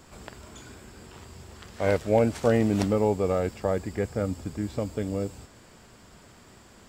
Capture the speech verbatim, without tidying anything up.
I have one frame in the middle that I tried to get them to do something with.